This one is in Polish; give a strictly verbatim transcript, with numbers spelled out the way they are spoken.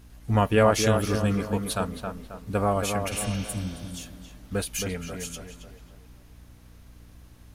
Umawiała się z różnymi chłopcami, dawała się czasem widzieć, bez przyjemności.